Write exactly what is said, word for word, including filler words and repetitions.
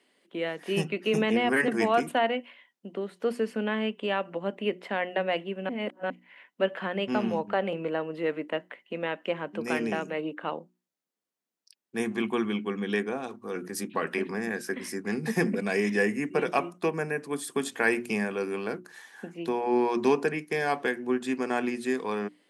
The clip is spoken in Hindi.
किया। जी, क्योंकि मैंने अपने इवेंट हुई बहुत थी। सारे दोस्तों से सुना है कि आप बहुत ही अच्छा अंडा मैगी बनाते हैं, पर खाने का हुँ। मौका नहीं मिला मुझे अभी तक कि मैं आपके हाथों का नहीं, अंडा नहीं। मैगी खाऊँ। नहीं, बिल्कुल, बिल्कुल मिलेगा और किसी पार्टी में ऐसे किसी दिन बनाई जाएगी, पर जी, जी। अब तो मैंने तो कुछ-कुछ ट्राई किए हैं अलग-अलग। जी। तो दो तरीके हैं, आप एग बुर्जी बना लीजिए और